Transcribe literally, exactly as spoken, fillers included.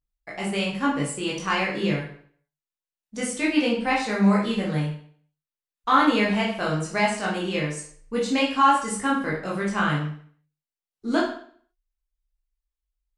as they encompass the entire ear, distributing pressure more evenly. On-ear headphones rest on the ears, which may cause discomfort over time. Look